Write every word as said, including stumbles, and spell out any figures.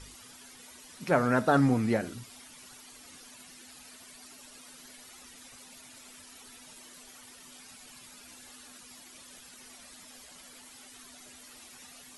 Claro, no era tan mundial.